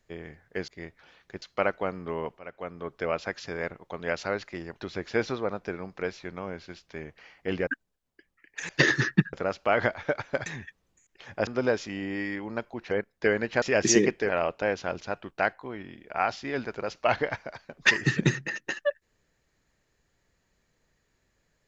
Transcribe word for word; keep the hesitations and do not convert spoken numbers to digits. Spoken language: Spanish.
eh, es que, que es para cuando, para cuando te vas a exceder o cuando ya sabes que ya tus excesos van a tener un precio, ¿no? Es este, el de atrás paga. Haciéndole así una cuchara, te ven echando así, así de que Sí. te da la gota de salsa a tu taco y, ah, sí, el de atrás paga, te dicen.